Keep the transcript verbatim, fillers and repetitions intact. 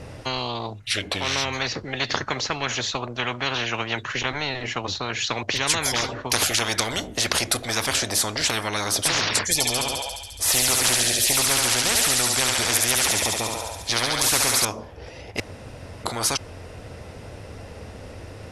Oh, Je te oh non, jure. mais, mais les trucs comme ça, moi je sors de l'auberge et je reviens plus jamais. Je, ressors, je sors en Tu pyjama, mais crois? il faut. T'as cru que j'avais dormi? J'ai pris toutes mes affaires, je suis descendu, je suis allé voir la réception, j'ai dit excusez-moi, c'est une, c'est une auberge de jeunesse ou une auberge de S D F? Je comprends pas. J'ai vraiment dit ça comme ça. Et comment ça?